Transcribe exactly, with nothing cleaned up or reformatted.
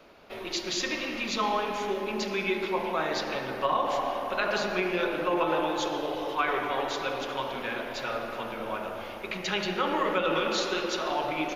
It's specifically designed for intermediate club players and above, but that doesn't mean that lower levels or higher advanced levels can't do that, uh, can't do it either. It contains a number of elements that are being